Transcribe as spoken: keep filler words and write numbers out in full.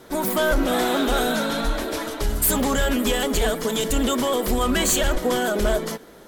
Ufa mama, sungura mjanja kwenye tundu bovu wameshakwama.